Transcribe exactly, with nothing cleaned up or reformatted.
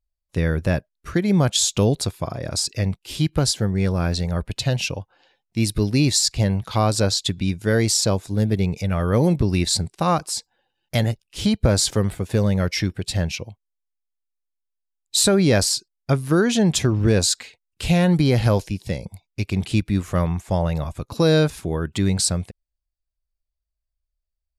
there that pretty much stultify us and keep us from realizing our potential. These beliefs can cause us to be very self-limiting in our own beliefs and thoughts and keep us from fulfilling our true potential. So yes, aversion to risk can be a healthy thing. It can keep you from falling off a cliff or doing something